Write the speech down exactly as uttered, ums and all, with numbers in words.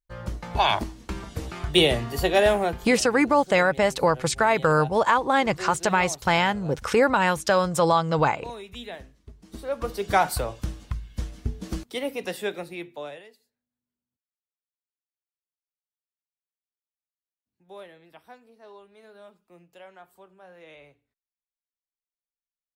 Your Cerebral therapist or prescriber will outline a customized plan with clear milestones along the way. Bueno, mientras Hanky está durmiendo, tenemos que encontrar una forma de